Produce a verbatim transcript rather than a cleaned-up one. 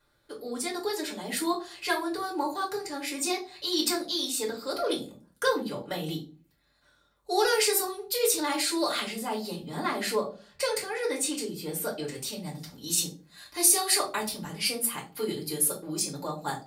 午间的规则上来说，让温多恩谋划更长时间、亦正亦邪的河渡岭更有魅力。无论是从剧情来说，还是在演员来说，郑成日的气质与角色有着天然的统一性，他消瘦而挺拔的身材赋予了角色无形的光环。